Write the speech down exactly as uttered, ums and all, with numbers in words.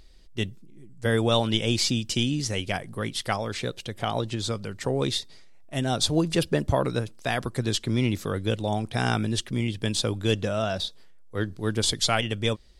did very well in the A C Ts. They got great scholarships to colleges of their choice. And uh, so we've just been part of the fabric of this community for a good long time, and this community's been so good to us. We're we're just excited to be able